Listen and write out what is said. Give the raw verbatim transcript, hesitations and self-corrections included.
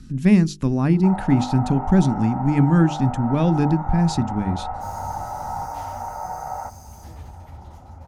advanced, the light increased until presently we emerged into well-lighted passageways.